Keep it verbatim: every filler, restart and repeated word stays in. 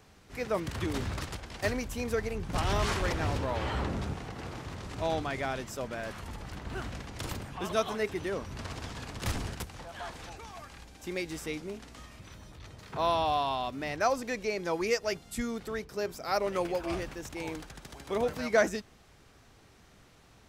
Look at them, dude. Enemy teams are getting bombed right now, bro. Oh my god, it's so bad. There's nothing they could do. Teammate just saved me. Oh man, that was a good game though. We hit like two, three clips. I don't know what we hit this game, but hopefully you guys did.